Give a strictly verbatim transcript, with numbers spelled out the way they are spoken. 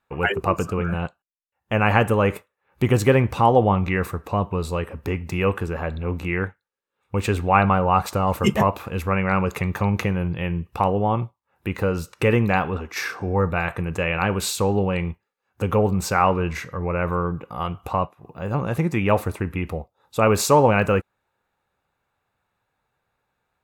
with I the puppet so, doing man. that. And I had to like, because getting Palawan gear for Pup was like a big deal because it had no gear, which is why my lock style for yeah. Pup is running around with Kinkonkin and, and Palawan, because getting that was a chore back in the day. And I was soloing the Golden Salvage or whatever on Pup. I don't. I think it's a yell for three people. So I was soloing. I had to like